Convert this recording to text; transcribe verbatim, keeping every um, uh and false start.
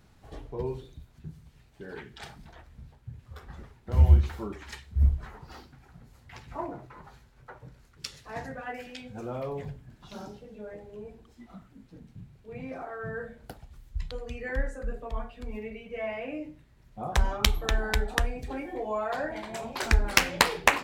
Opposed? Carried. Penalties first. Oh. Hi everybody. Hello. Sean can join me. We are the leaders of the Philmont Community Day um, for twenty twenty-four. Um,